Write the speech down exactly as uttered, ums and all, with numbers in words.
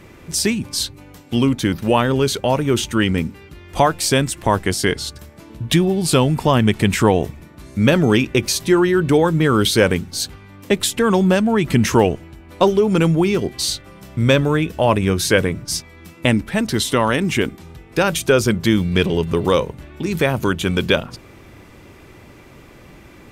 seats, Bluetooth wireless audio streaming, ParkSense Park Assist, dual zone climate control, memory exterior door mirror settings, external memory control, aluminum wheels, memory audio settings, and Pentastar engine. Dodge doesn't do middle of the road. Leave average in the dust.